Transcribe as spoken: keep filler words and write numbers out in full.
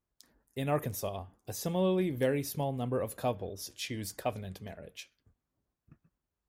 In Arkansas, a similarly very small number of couples choose covenant marriage.